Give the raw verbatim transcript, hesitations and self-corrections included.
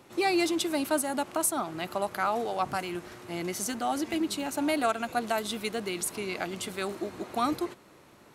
E aí a gente vem fazer a adaptação, né? Colocar o, o aparelho é, nesses idosos e permitir essa melhora na qualidade de vida deles, que a gente vê o, o quanto